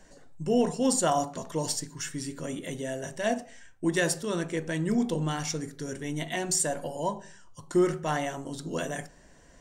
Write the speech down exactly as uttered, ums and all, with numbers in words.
Bohr hozzáadta a klasszikus fizikai egyenletet, ugye ez tulajdonképpen Newton második törvénye, M-szer A, a körpályán mozgó elektron.